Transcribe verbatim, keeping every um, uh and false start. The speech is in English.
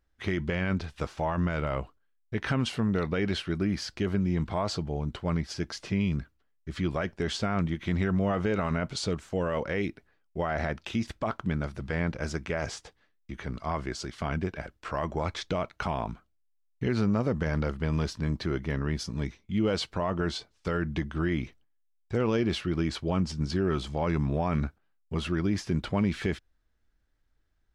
Okay, band The Far Meadow. It comes from their latest release, Given the Impossible, in twenty sixteen. If you like their sound, you can hear more of it on episode four oh eight, where I had Keith Buckman of the band as a guest. You can obviously find it at prog watch dot com. Here's another band I've been listening to again recently, U S Proggers Third Degree. Their latest release, Ones and Zeros Volume one, was released in twenty fifteen.